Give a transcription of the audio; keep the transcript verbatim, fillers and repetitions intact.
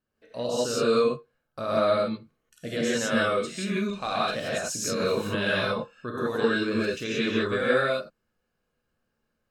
Also, um, I guess now two podcasts ago from now, recorded with J J Rivera